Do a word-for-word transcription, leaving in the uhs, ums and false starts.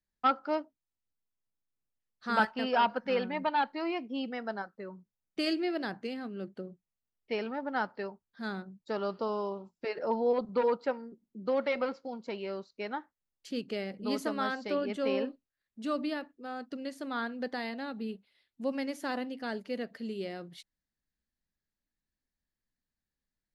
नमक। हाँ बाकी नमक, आप तेल में हाँ। बनाते हो या घी में बनाते हो? तेल में बनाते हैं हम लोग तो। तेल में बनाते हो? हाँ। चलो तो फिर वो दो चम दो टेबल स्पून चाहिए उसके ना। ठीक है। ये दो चम्मच सामान तो चाहिए जो तेल। जो भी आप अ, तुमने सामान बताया ना अभी, वो मैंने सारा निकाल के रख लिया है अब।